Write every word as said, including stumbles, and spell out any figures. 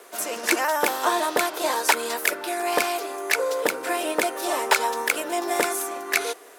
All of my gals, we are freaking ready. Praying the ganja won't give me messy.